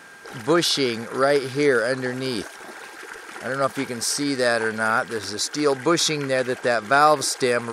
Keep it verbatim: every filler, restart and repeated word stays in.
bushing right here underneath. I don't know if you can see that or not. There's a steel bushing there that that valve stem